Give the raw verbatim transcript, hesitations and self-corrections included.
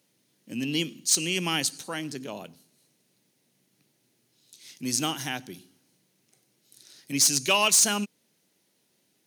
And then so Nehemiah is praying to God. And he's not happy. And he says, God, sound